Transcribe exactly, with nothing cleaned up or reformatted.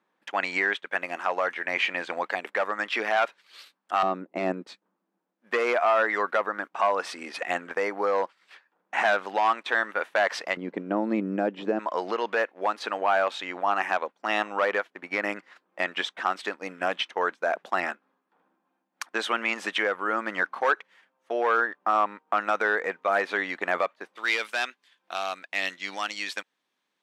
twenty years, depending on how large your nation is and what kind of government you have. Um, and they are your government policies, and they will have long-term effects, and you can only nudge them a little bit once in a while, so you want to have a plan right at the beginning and just constantly nudge towards that plan. This one means that you have room in your court for um, another advisor. You can have up to three of them, um, and you want to use them